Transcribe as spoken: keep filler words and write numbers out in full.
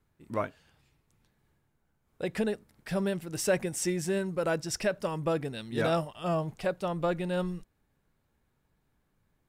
Right. They couldn't come in for the second season, but I just kept on bugging him, you yeah. know, um, kept on bugging him.